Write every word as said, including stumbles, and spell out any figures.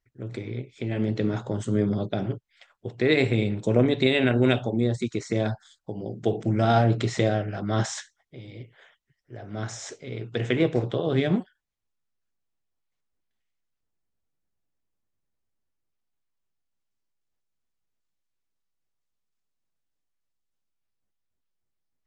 lo que generalmente más consumimos acá, ¿no? ¿Ustedes en Colombia tienen alguna comida así que sea como popular y que sea la más, eh, la más eh, preferida por todos, digamos?